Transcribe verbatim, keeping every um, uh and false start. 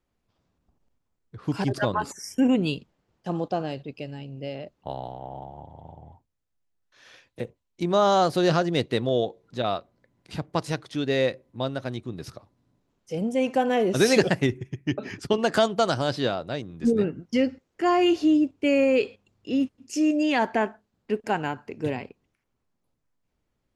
腹筋使体まっうんですか？すぐに保たないといけないんで。ああ。え、今、それ始めて、もう、じゃあ、百発百中で真ん中に行くんですか？全然いかないであ、全然すよ。いかない。そんな簡単な話じゃないんですね。うん、じゅっかい引いていちに当たるかなってぐらい。